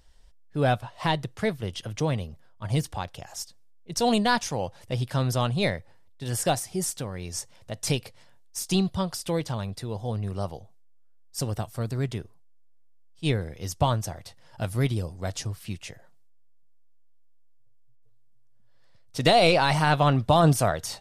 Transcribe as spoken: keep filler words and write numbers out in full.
who have had the privilege of joining on his podcast. It's only natural that he comes on here to discuss his stories that take steampunk storytelling to a whole new level. So without further ado, here is Bonsart of Radio Retro Future. Today I have on Bonsart